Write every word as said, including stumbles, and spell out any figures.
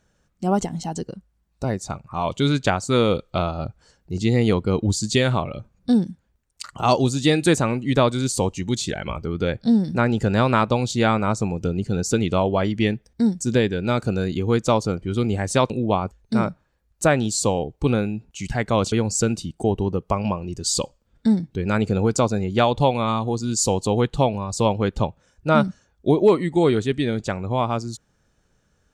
你要不要讲一下这个代偿？好，就是假设呃，你今天有个五十间好了，嗯，好，五十间最常遇到就是手举不起来嘛，对不对？嗯，那你可能要拿东西啊，拿什么的，你可能身体都要歪一边，嗯之类的，那可能也会造成，比如说你还是要动物啊，那、嗯、在你手不能举太高的时候，用身体过多的帮忙你的手，嗯，对，那你可能会造成你的腰痛啊，或是手肘会痛啊，手腕会痛。那、嗯、我我有遇过有些病人讲的话，他是